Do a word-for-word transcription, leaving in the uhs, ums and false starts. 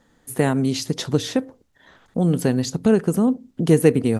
isteyen bir işte çalışıp onun üzerine işte para kazanıp gezebiliyor.